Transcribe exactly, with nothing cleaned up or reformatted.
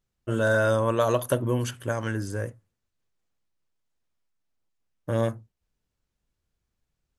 ولا ولا علاقتك بيهم شكلها عامل ازاي؟ اه.